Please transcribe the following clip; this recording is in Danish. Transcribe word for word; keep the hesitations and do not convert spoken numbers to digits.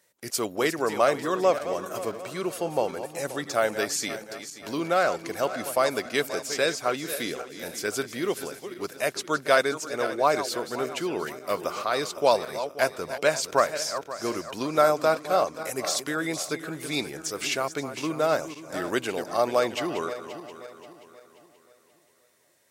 It's a way to remind your loved one of a beautiful moment every time they see it. Blue Nile can help you find the gift that says how you feel and says it beautifully, with expert guidance and a wide assortment of jewelry of the highest quality at the best price. Go to Blue Nile dot com and experience the convenience of shopping Blue Nile, the original online jeweler.